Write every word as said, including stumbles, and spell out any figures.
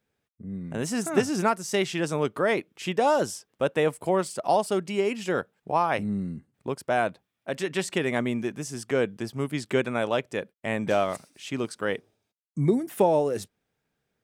Mm. And this is huh. this is not to say she doesn't look great. She does. But they, of course, also de-aged her. Why? Mm. Looks bad. Uh, j- just kidding. I mean, th- this is good. This movie's good, and I liked it. And uh, she looks great. Moonfall is